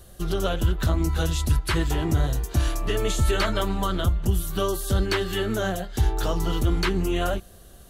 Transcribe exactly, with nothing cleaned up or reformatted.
Kan karıştı terime. Demişti anam bana buzda olsan erime. Kaldırdım dünyayı.